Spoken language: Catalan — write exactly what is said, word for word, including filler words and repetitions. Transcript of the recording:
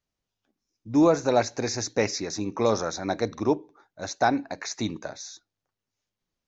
Dues de les tres espècies incloses en aquest grup estan extintes.